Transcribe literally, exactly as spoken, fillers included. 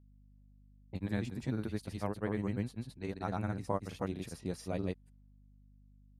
In addition to this, the Star Railway remains the analysis for partially slightly.